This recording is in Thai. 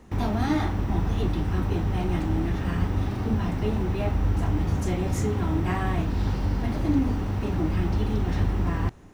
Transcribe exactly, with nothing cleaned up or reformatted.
แต่ว่าหมอก็เห็นถึงความเปลี่ยนแปลงอย่างนึงนะคะคุณบาทก็ยังเรียกสามารถที่จะเรียกชื่อน้องได้มันก็เป็นเป็นหนทางที่ดีนะคะคุณบาท